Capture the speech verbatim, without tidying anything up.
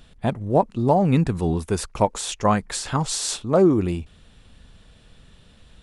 At what long intervals this clock strikes, how slowly!